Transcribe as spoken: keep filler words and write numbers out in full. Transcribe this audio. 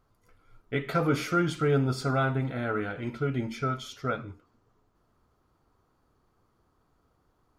It covers Shrewsbury and the surrounding area, including Church Stretton.